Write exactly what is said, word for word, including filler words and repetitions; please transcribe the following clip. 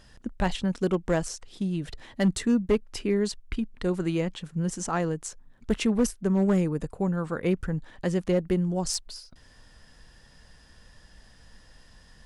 The passionate little breast heaved, and two big tears peeped over the edge of Melissa's eyelids, but she whisked them away with the corner of her apron as if they had been wasps.